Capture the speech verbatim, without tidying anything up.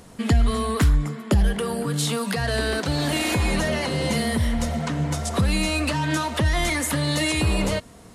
Double, gotta do what you gotta believe.